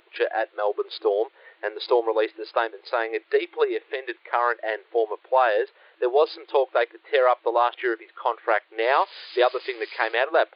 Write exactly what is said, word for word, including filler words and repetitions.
at Melbourne Storm, and the Storm released a statement saying it deeply offended current and former players. There was some talk they could tear up the last year of his contract now. The other thing that came out of that